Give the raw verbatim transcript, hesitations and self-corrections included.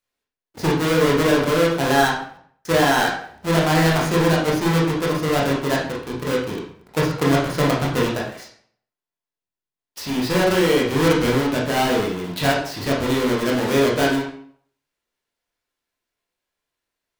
se puede volver al poder, ojalá sea de la manera más segura posible, que esto no se va a retirar, porque creo que cosas como estas son bastante vitales. Si se abre, primero pregunta acá en el chat si se ha podido lograr mover Otani.